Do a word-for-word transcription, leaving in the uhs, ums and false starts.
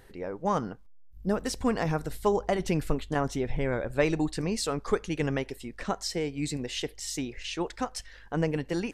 Video one. Now at this point I have the full editing functionality of Hero available to me, so I'm quickly going to make a few cuts here using the Shift C shortcut, and then going to delete